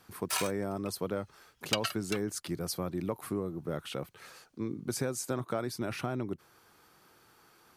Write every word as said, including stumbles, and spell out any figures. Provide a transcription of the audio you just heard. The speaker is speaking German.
vor zwei Jahren, das war der Klaus Weselski, das war die Lokführergewerkschaft. Bisher ist es da noch gar nicht so eine Erscheinung.